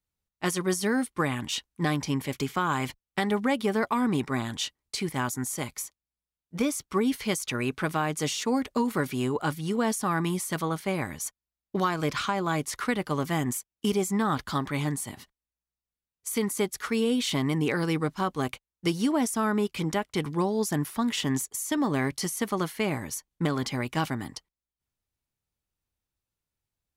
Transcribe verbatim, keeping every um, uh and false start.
as a reserve branch, nineteen fifty-five, and a regular Army branch, two thousand six. This brief history provides a short overview of U S Army civil affairs. While it highlights critical events, it is not comprehensive. Since its creation in the early Republic, the U S Army conducted roles and functions similar to civil affairs, military government.